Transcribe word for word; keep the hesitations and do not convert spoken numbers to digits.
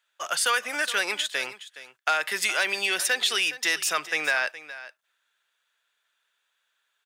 So I think that's really interesting, because uh, you, I mean, you essentially did something that